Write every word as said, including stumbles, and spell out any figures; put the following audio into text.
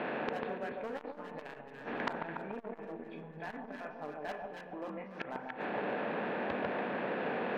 Les obertures són grans, amb els murs muntants ressaltats de color més clar.